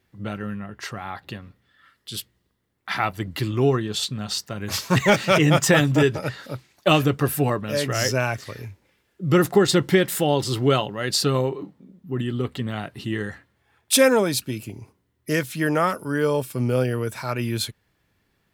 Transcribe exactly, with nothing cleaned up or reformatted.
better in our track and just have the gloriousness that is intended of the performance, exactly. right? Exactly. But of course, there are pitfalls as well, right? So what are you looking at here? Generally speaking, if you're not real familiar with how to use